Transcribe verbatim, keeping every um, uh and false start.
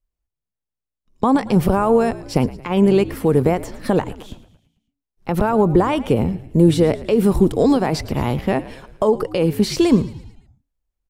Mannen en vrouwen zijn eindelijk voor de wet gelijk. En vrouwen blijken, nu ze even goed onderwijs krijgen, ook even slim.